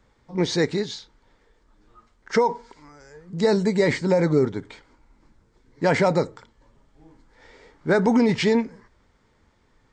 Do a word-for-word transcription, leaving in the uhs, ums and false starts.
altmış sekiz çok geldi geçtileri gördük. Yaşadık. Ve bugün için